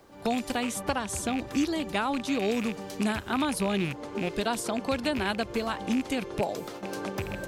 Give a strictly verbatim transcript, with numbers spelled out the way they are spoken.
contra a extração ilegal de ouro na Amazônia, uma operação coordenada pela Interpol.